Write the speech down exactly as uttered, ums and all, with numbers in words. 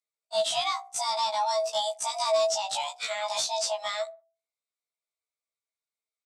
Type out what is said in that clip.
你觉得这类的问题真的能解决他的事情吗？